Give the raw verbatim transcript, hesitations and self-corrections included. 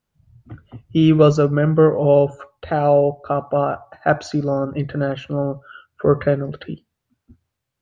He was a member of Tau Kappa Epsilon International Fraternity.